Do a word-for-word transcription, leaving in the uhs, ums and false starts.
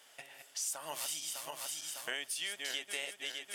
sans vie, un Dieu qui était